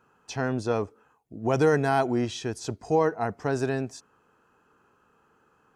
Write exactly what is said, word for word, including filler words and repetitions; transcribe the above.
in terms of whether or not we should support our president